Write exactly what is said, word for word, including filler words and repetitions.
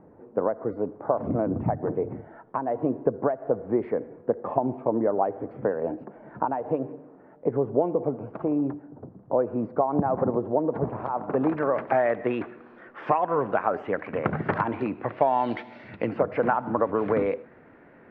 the requisite personal integrity, and I think the breadth of vision that comes from your life experience. And I think it was wonderful to see, oh, he's gone now, but it was wonderful to have the leader, of, uh, the father of the house here today, and he performed in such an admirable way.